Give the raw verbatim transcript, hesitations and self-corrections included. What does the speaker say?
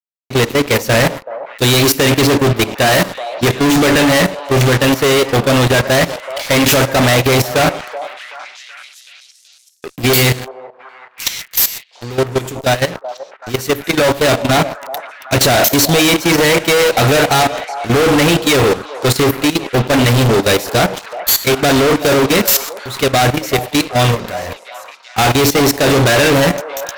लेते हैं कैसा है। तो ये इस तरीके से कुछ दिखता है। ये पुश बटन है, पुश बटन से ओपन हो जाता है। टेन शॉट का मैग है इसका। ये लोड हो चुका है। ये सेफ्टी लॉक है अपना। अच्छा, इसमें ये चीज है कि अगर आप लोड नहीं किए हो तो सेफ्टी ओपन नहीं होगा इसका। एक बार लोड करोगे उसके बाद ही सेफ्टी ऑन होता है। आगे से इसका जो बैरल है